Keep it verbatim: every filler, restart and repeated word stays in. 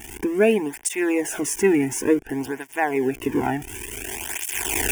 The reign of Tullius Hostilius opens with a very wicked line.